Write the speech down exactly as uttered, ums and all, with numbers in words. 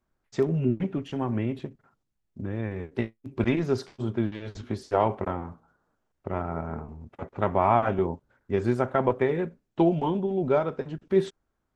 cresceu muito ultimamente, né? Tem empresas que usam inteligência artificial para para trabalho, e às vezes acaba até tomando o lugar até de pessoas